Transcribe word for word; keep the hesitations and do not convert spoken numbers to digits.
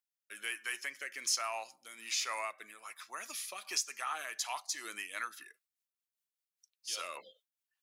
They they think they can sell, then you show up and you're like, where the fuck is the guy I talked to in the interview? Yeah. So